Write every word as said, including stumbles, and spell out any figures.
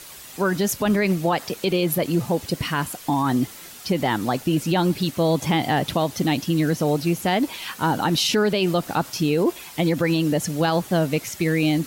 we're just wondering what it is that you hope to pass on to them, like these young people, ten, uh, twelve to nineteen years old, you said. Uh, I'm sure they look up to you, and you're bringing this wealth of experience